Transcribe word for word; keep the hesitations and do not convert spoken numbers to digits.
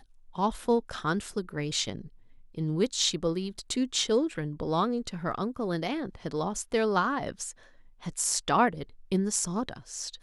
awful conflagration in which she believed two children belonging to her uncle and aunt had lost their lives, had started in the sawdust.